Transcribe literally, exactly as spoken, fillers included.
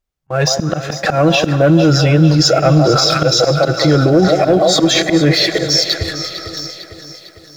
Die meisten afrikanischen Länder sehen dies anders, weshalb der Dialog auch so schwierig ist.